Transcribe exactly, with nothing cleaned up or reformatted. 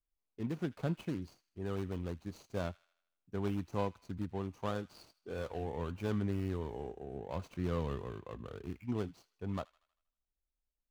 in different countries, you know, even like just uh, the way you talk to people in France uh, or, or Germany or, or, or Austria or, or, or England, Denmark.